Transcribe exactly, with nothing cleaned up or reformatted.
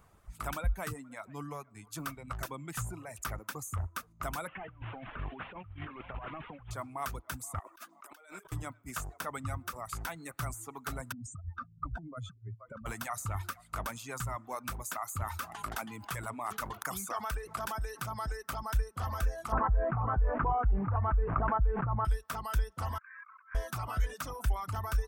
Tamalaka yenya no lord ni jingle na kaba mix the light kala bassa. Tamalaka yon son o chant yolo tabana son chama batumsa. Tamala ni nyam pis kaba nyam brush anya kan sabagala nyimsa. Kumba shibe tamala nyasa kaba njia za boad no basasa. Anim pelama kaba kapsa. Kamade kamade kamade kamade kamade kamade kamade board kamade kamade kamade kamade kamade kamade cho for kamade